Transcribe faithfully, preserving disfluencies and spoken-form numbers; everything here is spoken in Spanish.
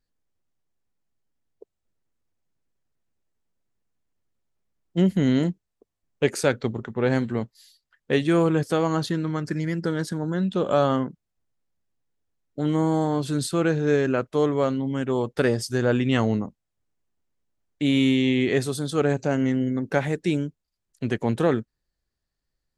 Ujú, exacto, porque por ejemplo, ellos le estaban haciendo mantenimiento en ese momento a unos sensores de la tolva número tres de la línea uno. Y esos sensores están en un cajetín de control.